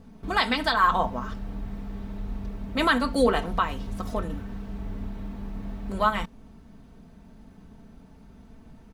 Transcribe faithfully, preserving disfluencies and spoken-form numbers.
เมื่อไหร่แม่งจะลาออกวะไม่มันก็กูแหละต้องไปสักคนนึงมึงว่าไง